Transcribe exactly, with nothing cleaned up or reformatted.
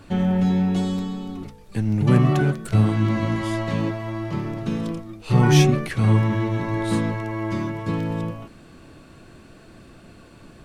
And winter comes, how she comes.